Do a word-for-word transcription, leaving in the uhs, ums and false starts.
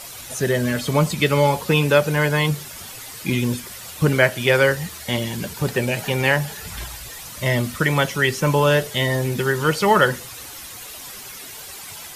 That's it in there. So once you get them all cleaned up and everything, you can just put them back together and put them back in there and pretty much reassemble it in the reverse order.